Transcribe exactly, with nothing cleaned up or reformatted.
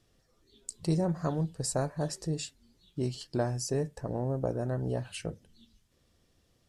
دیدم همون پسر هستش. یک لحظه تمام بدنم یخ شد.